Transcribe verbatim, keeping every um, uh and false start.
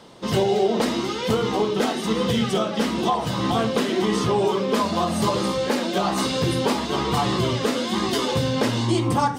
So, fünfunddreißig Liter, die braucht mein Baby schon. Doch was soll's denn, das ist meine eigene Religion. Ihn packt